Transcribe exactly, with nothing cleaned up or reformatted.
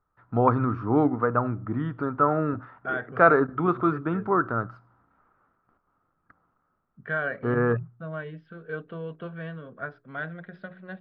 morre no jogo, vai dar um grito. Então, Ah, com, cara, é duas com coisas bem certeza. importantes. Cara, em É, relação a isso, eu tô, tô vendo as- mais uma questão financeira.